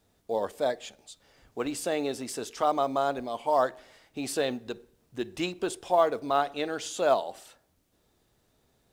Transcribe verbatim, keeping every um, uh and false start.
or affections. What he's saying is, he says, try my mind and my heart. He's saying the, the deepest part of my inner self